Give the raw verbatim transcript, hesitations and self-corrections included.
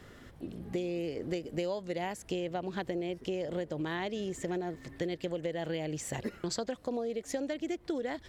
de, de, de obras que vamos a tener que retomar y se van a tener que volver a realizar. Nosotros como Dirección de Arquitectura